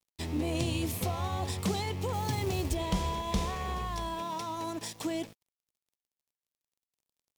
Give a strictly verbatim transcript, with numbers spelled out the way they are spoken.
me fall. Quit pulling me down. Quit